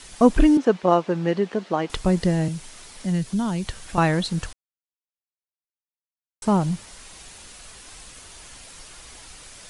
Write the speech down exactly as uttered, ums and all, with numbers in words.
Openings above emitted the light by day, and at night fires and sun.